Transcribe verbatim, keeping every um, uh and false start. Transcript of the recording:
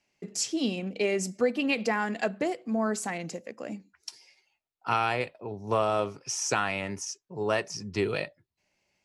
The team is breaking it down a bit more scientifically. I love science. Let's do it.